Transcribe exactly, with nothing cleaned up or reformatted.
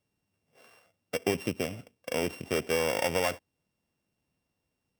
Určite, určite je to oveľa